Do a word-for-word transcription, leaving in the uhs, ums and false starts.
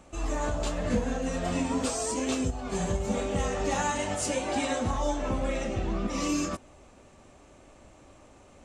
Take you home with me.